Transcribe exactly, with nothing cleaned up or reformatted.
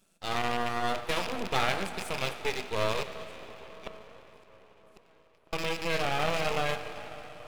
Ah, tem alguns bairros que são mais perigosos, mas, de forma geral, ela é